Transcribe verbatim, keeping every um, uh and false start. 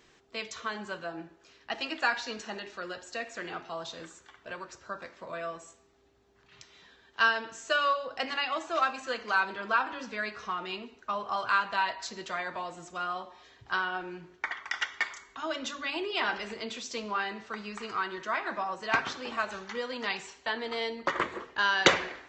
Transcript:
They have tons of them. I think it's actually intended for lipsticks or nail polishes, but it works perfect for oils. Um, so, and then I also obviously like lavender. Lavender is very calming. I'll, I'll add that to the dryer balls as well. Um, oh, and geranium is an interesting one for using on your dryer balls. It actually has a really nice feminine um,